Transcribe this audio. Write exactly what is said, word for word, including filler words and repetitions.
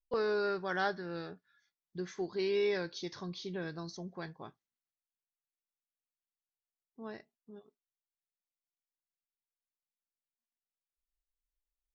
euh, voilà, de, de forêt euh, qui est tranquille euh, dans son coin, quoi. Ouais, ouais.